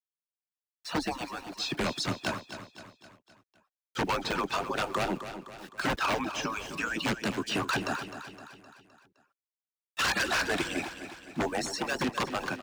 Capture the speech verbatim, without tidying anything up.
선생님은 집에 없었다. 두 번째로 방문한 건 그 다음 주 일요일이었다고 기억한다. 파란 하늘이 몸에 스며들 것만 같다.